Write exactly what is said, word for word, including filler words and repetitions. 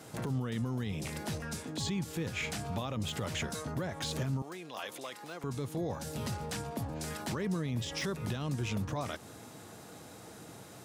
from Raymarine. See fish, bottom structure, wrecks, and marine life like never before. Raymarine's Chirp Down Vision product